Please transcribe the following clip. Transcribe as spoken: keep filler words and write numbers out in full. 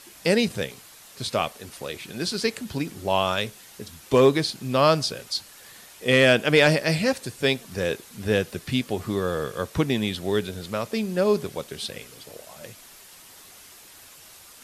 anything to stop inflation. This is a complete lie. It's bogus nonsense. And I mean, I, I have to think that that the people who are, are putting these words in his mouth, they know that what they're saying is a lie.